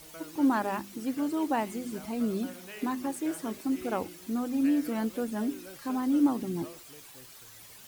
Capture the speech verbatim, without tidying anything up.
सुकुमारआ जिगुजौ बाजि जिथाइनि माखासे सावथुनफोराव नलिनी जयन्तजों खामानि मावदोंमोन।